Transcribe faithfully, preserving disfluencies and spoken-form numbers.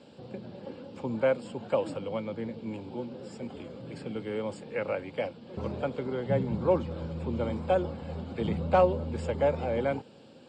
fundar sus causas, lo cual no tiene ningún sentido. Eso es lo que debemos erradicar. Por tanto, creo que hay un rol fundamental del Estado de sacar adelante